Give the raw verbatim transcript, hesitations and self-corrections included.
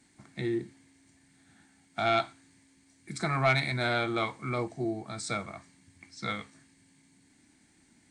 a uh, it's going to run it in a lo local uh, server. So